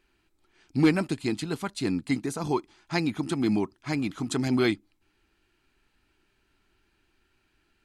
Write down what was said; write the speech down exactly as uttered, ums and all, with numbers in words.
mười năm thực hiện chiến lược phát triển kinh tế xã hội hai nghìn không trăm mười một đến hai nghìn không trăm hai mươi.